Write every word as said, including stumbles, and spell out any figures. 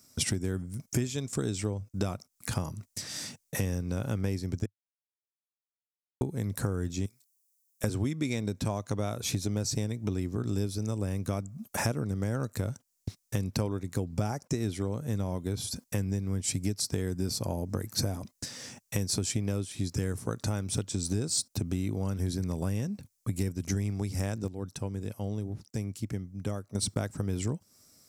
ministry there, vision for israel dot com. And uh, amazing, but so encouraging. As we began to talk about, she's a Messianic believer, lives in the land. God had her in America and told her to go back to Israel in August. And then when she gets there, this all breaks out. And so she knows she's there for a time such as this, to be one who's in the land. We gave the dream we had. The Lord told me the only thing keeping darkness back from Israel